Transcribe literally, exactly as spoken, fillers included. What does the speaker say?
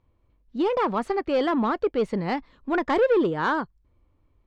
ஏண்டா வசனத்தை எல்லாம் மாத்தி பேசுன? உனக்கு அறிவில்லையா?